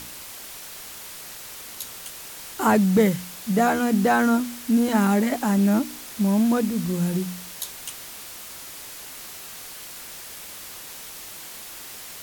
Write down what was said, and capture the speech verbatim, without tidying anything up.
Àgbẹ̀ darandaran ni Ààrẹ àná Muhammadu Buhari.